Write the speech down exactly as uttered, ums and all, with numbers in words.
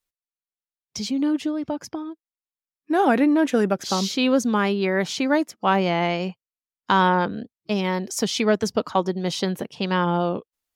Did you know Julie Buxbaum? No, I didn't know Julie Buxbaum. She was my year. She writes Y A. Um, and so she wrote this book called Admissions that came out